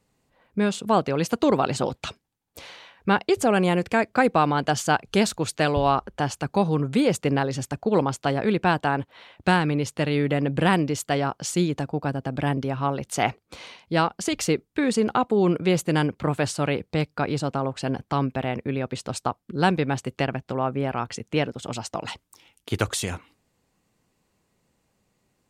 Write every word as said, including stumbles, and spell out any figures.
myös valtiollista turvallisuutta. Mä itse olen jäänyt kaipaamaan tässä keskustelua tästä kohun viestinnällisestä kulmasta ja ylipäätään pääministeriyden brändistä ja siitä, kuka tätä brändiä hallitsee. Ja siksi pyysin apuun viestinnän professori Pekka Isotaluksen Tampereen yliopistosta. Lämpimästi tervetuloa vieraaksi tiedotusosastolle. Kiitoksia.